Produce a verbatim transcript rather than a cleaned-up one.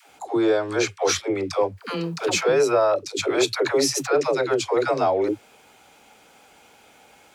kujem, vieš, pošli mi to. Mm. To čo je za, to čo, vieš, to keby si stretla takého človeka na ulici,